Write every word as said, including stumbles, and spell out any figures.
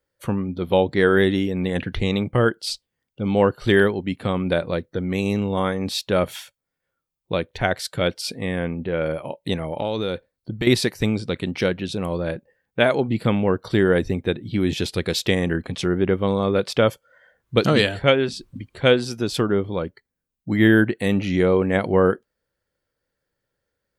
from the vulgarity and the entertaining parts, the more clear it will become that like the mainline stuff, like tax cuts and, uh, you know, all the, the basic things like in Judges and all that, that will become more clear. I think that he was just like a standard conservative on a lot of that stuff. But oh, because, yeah. because the sort of like weird N G O network